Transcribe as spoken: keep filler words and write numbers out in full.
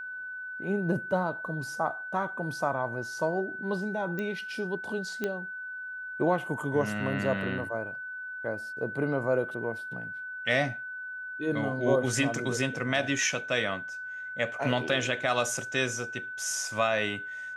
Ainda está a começar, está a começar a haver sol, mas ainda há dias de chuva torrencial. Eu acho que o que eu gosto menos é a Hum, primavera. Esquece. A primavera é o que eu gosto menos. é? Eu O- não o- os, gosto inter- nada da os primavera. intermédios chateiam-te. É porque não tens Ai, aquela certeza, tipo, se vai.